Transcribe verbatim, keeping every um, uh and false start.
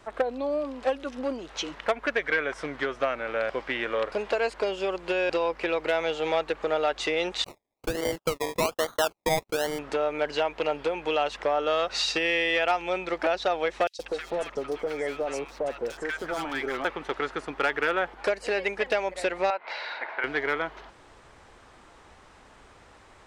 Dacă nu, îl duc bunicii. Cam cât de grele sunt ghiozdanele copiilor? Cântăresc în jur de două kilograme jumate până la cinci. Când mergeam până în Dâmbu la școală și eram mândru că așa voi face pe forță, ducând ghiozdanul în spate. Crezi că va mai greu? Cum ți-o crezi că sunt prea grele? Cărțile, din câte am observat, extrem de grele?